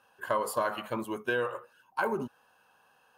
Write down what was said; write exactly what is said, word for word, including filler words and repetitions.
Kawasaki comes with there. I would